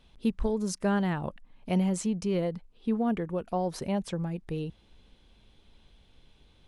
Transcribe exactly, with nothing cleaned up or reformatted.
He pulled his gun out, and as he did, he wondered what Ulf's answer might be.